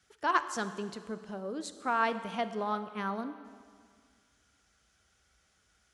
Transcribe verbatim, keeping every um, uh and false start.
"Got something to propose," cried the headlong Allen.